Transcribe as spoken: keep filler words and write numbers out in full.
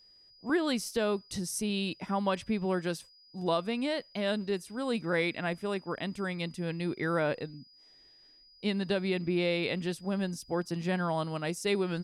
really stoked to see how much people are just loving it, and it's really great. And I feel like we're entering into a new era in in the W N B A and just women's sports in general. And when I say women's